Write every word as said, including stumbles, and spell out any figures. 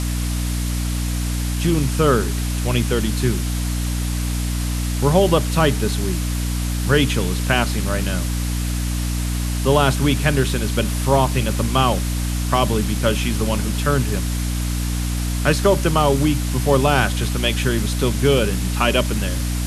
June third, twenty thirty-two. We're holed up tight this week. Rachel is passing right now. The last week, Henderson has been frothing at the mouth, probably because she's the one who turned him. I scoped him out a week before last just to make sure he was still good and tied up in there.